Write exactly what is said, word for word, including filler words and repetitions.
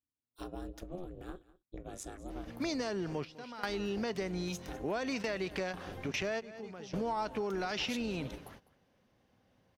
من المجتمع المدني، ولذلك تشارك مجموعة العشرين